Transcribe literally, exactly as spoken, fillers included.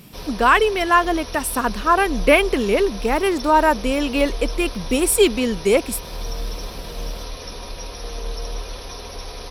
गाड़ीमे लागल एकटा साधारण डेंट लेल गैरेज द्वारा देल गेल एतेक बेसी बिल देखि